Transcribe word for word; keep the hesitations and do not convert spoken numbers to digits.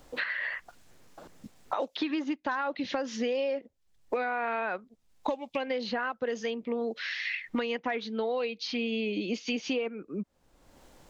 o que visitar, o que fazer, uh, como planejar, por exemplo, manhã, tarde, noite, e se, se é